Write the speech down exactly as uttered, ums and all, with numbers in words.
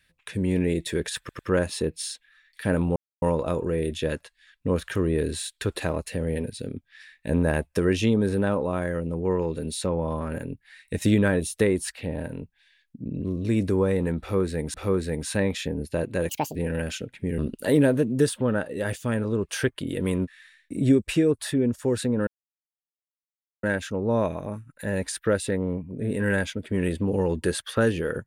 community to express its kind of moral outrage at North Korea's totalitarianism, and that the regime is an outlier in the world and so on. And if the United States can lead the way in imposing imposing sanctions, that that expresses the international community. You know, th- this one I, I find a little tricky. I mean, you appeal to enforcing international law and expressing the international community's moral displeasure,